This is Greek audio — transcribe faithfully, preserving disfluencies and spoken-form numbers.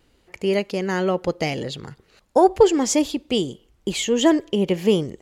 και ένα άλλο αποτέλεσμα. Όπως μας έχει πει η Σούζαν Ιρβίν